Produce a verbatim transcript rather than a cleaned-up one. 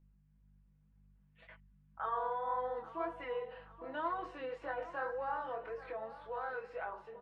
En soi, c'est... Non, c'est à savoir, parce qu'en soi, c'est... Alors, c'est